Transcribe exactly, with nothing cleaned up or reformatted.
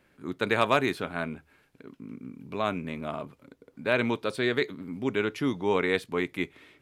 Utan det har varit så här blandning av... Däremot, alltså jag bodde då tjugo år i Esbo, gick i